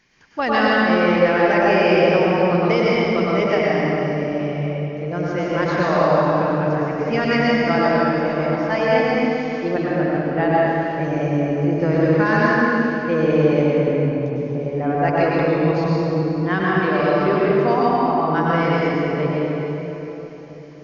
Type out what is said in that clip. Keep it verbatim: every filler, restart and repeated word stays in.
Bueno, eh, la verdad que estamos muy contentos, contentas de que el once de mayo fueron las elecciones en toda la provincia de Buenos Aires y bueno, en particular eh, el distrito de Luján. Eh, eh, la verdad que tuvimos un amplio triunfo, más de